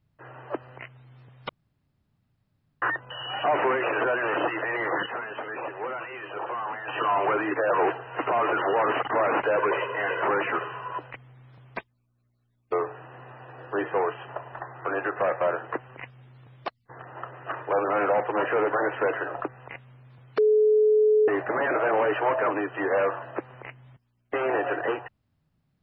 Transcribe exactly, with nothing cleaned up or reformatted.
Operations, I didn't receive any of your transmission. What I need is a firm answer on whether you have a positive water supply established and pressure. The resource for an injured firefighter. eleven hundred, also make sure they bring a stretcher. The command of ventilation, what companies do you have? It's an eight.